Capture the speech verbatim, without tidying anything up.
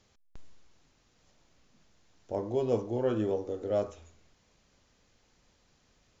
погода в городе волгоград